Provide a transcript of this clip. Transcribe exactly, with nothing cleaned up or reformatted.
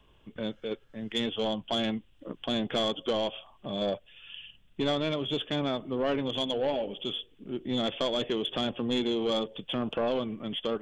at, at, in Gainesville and playing playing college golf. Uh, you know, and then it was just kind of, the writing was on the wall. It was just, you know, I felt like it was time for me to uh, to turn pro and, and start